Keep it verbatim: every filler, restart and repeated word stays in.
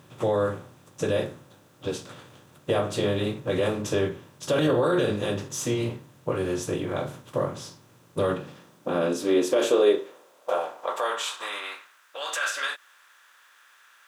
for today. Just the opportunity, again, to study your word and, and see what it is that you have for us. Lord, uh, as we especially uh, approach the Old Testament,